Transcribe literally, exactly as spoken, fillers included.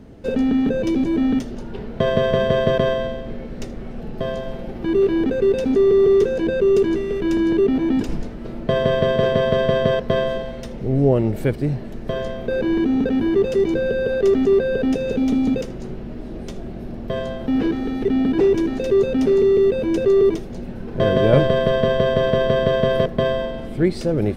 one fifty. There we go. three seventy.